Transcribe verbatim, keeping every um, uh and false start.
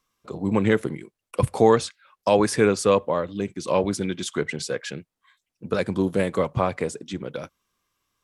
We want to hear from you. Of course, always hit us up. Our link is always in the description section. Black and Blue Vanguard Podcast at gmail dot com.